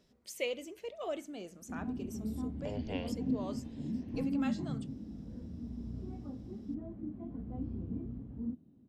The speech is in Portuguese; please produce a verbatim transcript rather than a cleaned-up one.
seres inferiores mesmo, sabe? Que eles são super uhum. preconceituosos. E eu fico imaginando, tipo,